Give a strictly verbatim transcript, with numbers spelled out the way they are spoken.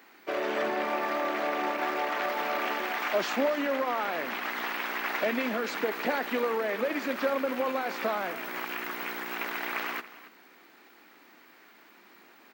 Aishwarya Rai, ending her spectacular reign. Ladies and gentlemen, one last time.